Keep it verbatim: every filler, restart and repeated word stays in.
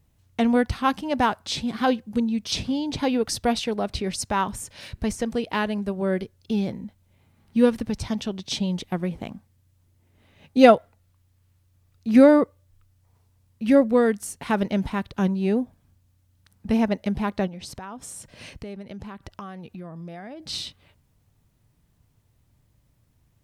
And we're talking about cha- how when you change how you express your love to your spouse by simply adding the word in, you have the potential to change everything. You know, your your words have an impact on you. They have an impact on your spouse. They have an impact on your marriage.